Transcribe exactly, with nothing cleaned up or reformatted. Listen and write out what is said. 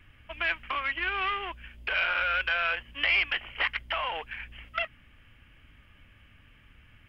A man for you. The, the name is Sacto.